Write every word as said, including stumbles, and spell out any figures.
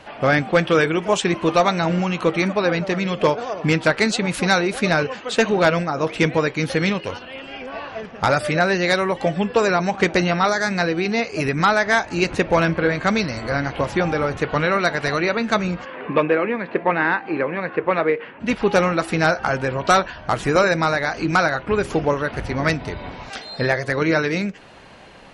Los encuentros de grupo se disputaban a un único tiempo de veinte minutos, mientras que en semifinales y final se jugaron a dos tiempos de quince minutos. A las finales llegaron los conjuntos de La Mosca y Peña Málaga en Alevines y de Málaga y Estepona en prebenjamines. Gran actuación de los esteponeros en la categoría Benjamín, donde la Unión Estepona A y la Unión Estepona B disputaron la final al derrotar al Ciudad de Málaga y Málaga Club de Fútbol respectivamente. En la categoría Alevín